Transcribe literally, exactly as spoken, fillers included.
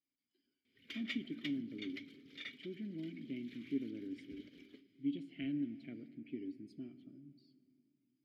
Can't you to come and believe? Children won't gain computer literacy if you just hand them tablet computers and smartphones.